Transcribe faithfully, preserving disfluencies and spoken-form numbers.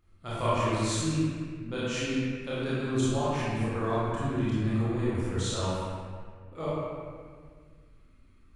I thought she was asleep, but she evidently was watching for her opportunity to make away with herself. Uh,